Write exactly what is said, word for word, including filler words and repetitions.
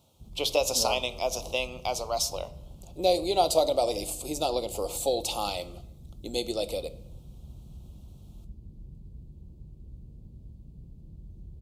just as a no. signing, as a thing, as a wrestler. No, you're not talking about like a, he's not looking for a full time. You maybe like a